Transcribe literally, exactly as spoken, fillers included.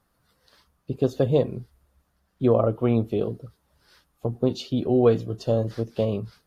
Because for him, you are a green field, from which he always returns with game.